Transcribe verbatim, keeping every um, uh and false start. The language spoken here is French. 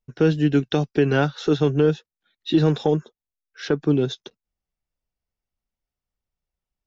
Impasse du Docteur Pénard, soixante-neuf, six cent trente Chaponost